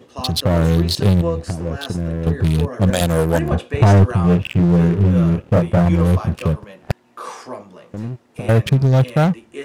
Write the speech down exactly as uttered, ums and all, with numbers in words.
as far as in what scenario, be it a man or a woman. Prior to this, you were in a shutdown relationship. Prior to the lifestyle?